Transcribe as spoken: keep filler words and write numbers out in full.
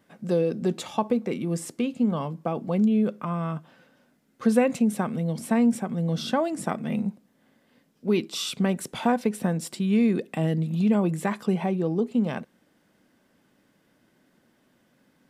the, the topic that you were speaking of, but when you are presenting something or saying something or showing something which makes perfect sense to you and you know exactly how you're looking at it,